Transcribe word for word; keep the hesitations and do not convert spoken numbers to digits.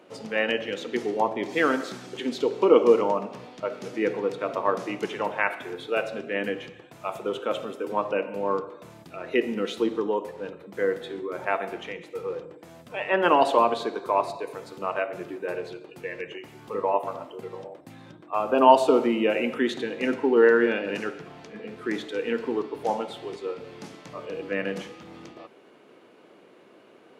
advantage. You know, some people want the appearance, but you can still put a hood on a, a vehicle that's got the heartbeat, but you don't have to. So that's an advantage uh, for those customers that want that more uh, hidden or sleeper look than compared to uh, having to change the hood. And then also, obviously, the cost difference of not having to do that is an advantage. You can put it off or not do it at all. Uh, then also the uh, increased intercooler area and inter increased uh, intercooler performance was a, uh, an advantage.